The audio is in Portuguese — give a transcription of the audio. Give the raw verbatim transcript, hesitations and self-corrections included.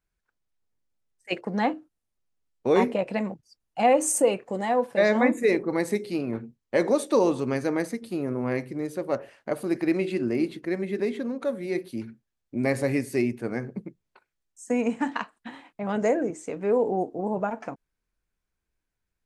Seco, né? Aqui Oi? é cremoso. É seco, né, o É mais feijão? seco, é mais sequinho. É gostoso, mas é mais sequinho, não é que nem você fala. Aí eu falei, creme de leite. Creme de leite eu nunca vi aqui, nessa receita, né? Sim, é uma delícia, viu? O, o rubacão.